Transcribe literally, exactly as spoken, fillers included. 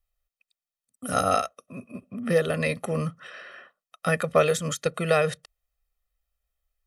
Ää, vielä niin kuin aika paljon semmoista kyläyht